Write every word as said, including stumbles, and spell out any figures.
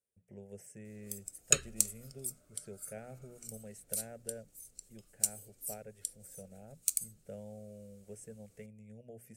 Você está dirigindo o seu carro numa estrada e o carro para de funcionar, então você não tem nenhuma oficina